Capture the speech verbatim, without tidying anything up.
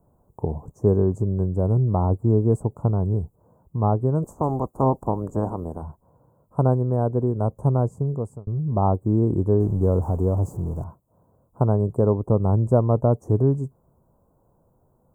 고 죄를 짓는 자는 마귀에게 속하나니 마귀는 처음부터 범죄함이라. 하나님의 아들이 나타나신 것은 마귀의 일을 멸하려 하심이라. 하나님께로부터 난 자마다 죄를 짓